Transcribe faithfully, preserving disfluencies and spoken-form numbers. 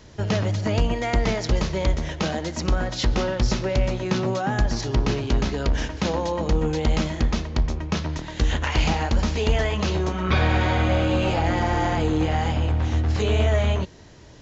Of everything that lives within, but it's much worse where you are, so will you go for it? I have a feeling you might, feeling